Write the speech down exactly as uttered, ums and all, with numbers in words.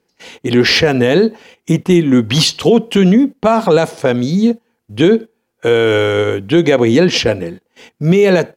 Et le Chanel était le bistrot tenu par la famille de, euh, de Gabrielle Chanel. Mais elle a